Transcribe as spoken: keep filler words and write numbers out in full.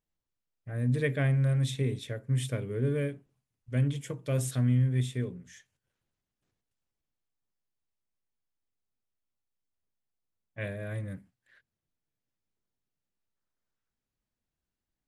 Yani direkt aynılarını şey çakmışlar böyle ve bence çok daha samimi ve şey olmuş. Ee, aynen.